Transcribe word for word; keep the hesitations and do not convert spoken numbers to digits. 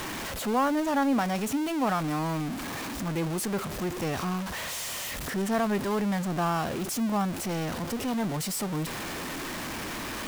좋아하는 사람이 만약에 생긴 거라면 내 모습을 가꿀 때 아, 그 사람을 떠올리면서 나 이 친구한테 어떻게 하면 멋있어 보일